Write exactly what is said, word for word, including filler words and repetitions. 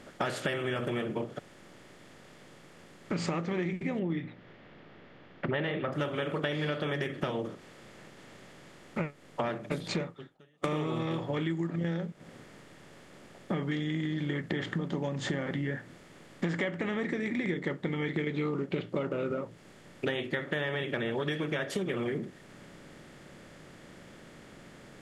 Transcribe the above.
आज टाइम मिला तो मेरे को। साथ में देखी क्या मूवी? मैंने मतलब मेरे को टाइम मिला तो मैं देखता हूँ। आज अच्छा। हॉलीवुड में अभी लेटेस्ट में तो कौन सी आ रही है? जैसे कैप्टन अमेरिका देख ली क्या? कैप्टन अमेरिका का जो लेटेस्ट पार्ट आया था। नहीं कैप्टन अमेरिका नहीं, वो देखो क्या अच्छी है क्या मूवी?